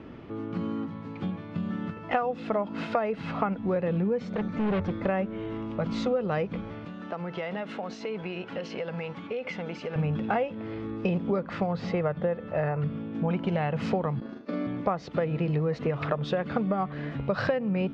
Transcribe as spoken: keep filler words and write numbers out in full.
L vraag vyf gaan oor 'n loosstruktuur wat jy kry wat so lyk. Dan moet jy nou vir ons sê wie is element X en wie is element Y en ook vir ons sê watter um, molekulêre vorm pas by hierdie loosdiagram. So ek gaan maar begin met